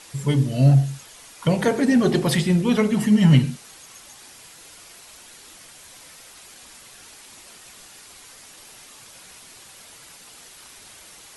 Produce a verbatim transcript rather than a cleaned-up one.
Foi bom. Porque eu não quero perder meu tempo assistindo duas horas de um filme ruim.